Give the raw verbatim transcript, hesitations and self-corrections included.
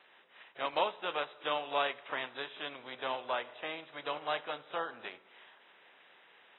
You know, most of us don't like transition. We don't like change. We don't like uncertainty.